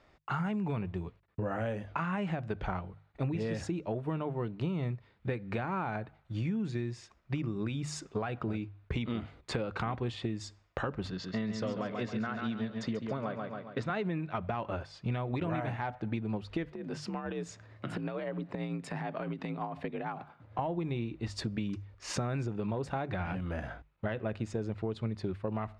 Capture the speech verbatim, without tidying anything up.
I'm going to do it. Right. I have the power. And we yeah. just see over and over again that God uses the least likely people mm. to accomplish his purposes. And, and so, so like, like it's, it's not, not even, even to your point, like, like, like, it's not even about us. You know, we don't right. even have to be the most gifted, the smartest, to know everything, to have everything all figured out. All we need is to be sons of the Most High God. Amen. Right? Like he says in four twenty-two, for my